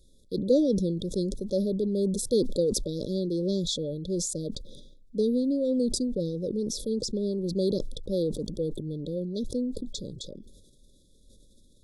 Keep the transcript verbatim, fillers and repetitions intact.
It galled him to think that they had been made the scapegoats by Andy Lasher and his set, though he knew only too well that once Frank's mind was made up to pay for the broken window, nothing could change him.